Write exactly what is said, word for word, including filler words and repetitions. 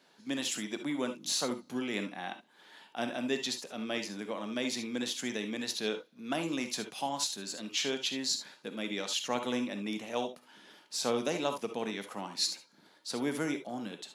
ministry that we weren't so brilliant at. And, and they're just amazing. They've got an amazing ministry. They minister mainly to pastors and churches that maybe are struggling and need help. So they love the body of Christ. So we're very honored